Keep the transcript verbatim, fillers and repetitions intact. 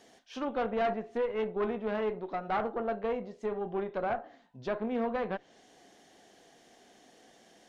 शुरू कर दिया, जिससे एक गोली जो है एक दुकानदार को लग गई, जिससे वो बुरी तरह जख्मी हो गए।